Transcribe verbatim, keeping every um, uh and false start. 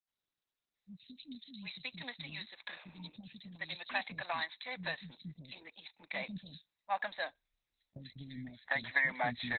We speak to Mister Yusuf, the Democratic Alliance chairperson in the Eastern Cape. Welcome, sir. Thank you very much, uh,